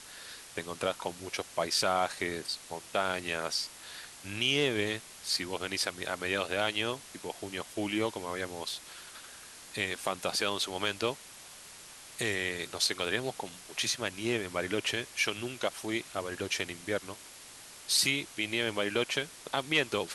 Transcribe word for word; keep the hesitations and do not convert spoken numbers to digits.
te encontrás con muchos paisajes, montañas, nieve, si vos venís a, mi- a mediados de año, tipo junio, julio, como habíamos eh, fantaseado en su momento. Eh, nos encontraríamos con muchísima nieve en Bariloche. Yo nunca fui a Bariloche en invierno. Sí vi nieve en Bariloche. Ah, miento,